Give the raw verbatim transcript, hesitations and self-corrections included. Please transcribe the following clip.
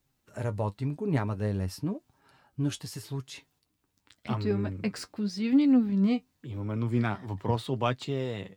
Работим го, няма да е лесно, но ще се случи. Ето имаме ексклюзивни новини. Имаме новина. Въпросът обаче е